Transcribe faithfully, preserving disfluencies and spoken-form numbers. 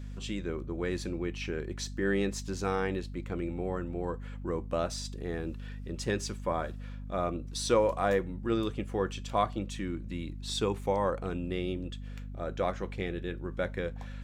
The, the ways in which uh, experience design is becoming more and more robust and intensified. Um, so I'm really looking forward to talking to the so far unnamed uh, doctoral candidate, Rebecca